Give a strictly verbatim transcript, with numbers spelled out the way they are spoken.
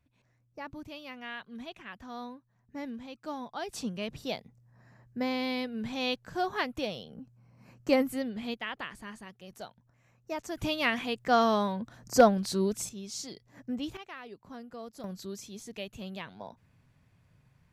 也不天样啊，唔係卡通，咪唔係講愛情嘅片，咪唔係科幻電影，簡直唔係打打殺殺嘅種。也出天樣係講種族歧視，唔知大家有看過種族歧視嘅天樣冇？